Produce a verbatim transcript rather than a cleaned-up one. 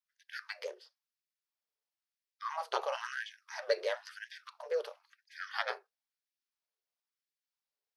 باحب الجيمز. هُم افتكروا إن أنا عشان باحب الجيمز فأنا باحب الكمبيوتر، فاهم حاجة؟